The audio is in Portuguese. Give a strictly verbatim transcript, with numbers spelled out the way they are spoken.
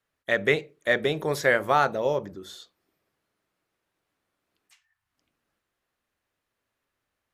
É bem, é bem conservada, Óbidos?